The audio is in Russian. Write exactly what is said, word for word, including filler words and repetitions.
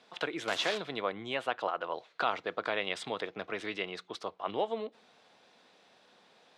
автор изначально в него не закладывал. Каждое поколение смотрит на произведение искусства по-новому,